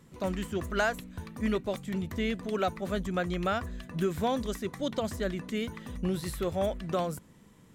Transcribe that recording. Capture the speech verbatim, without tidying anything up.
Tendu sur place, une opportunité pour la province du Maniema de vendre ses potentialités. Nous y serons dans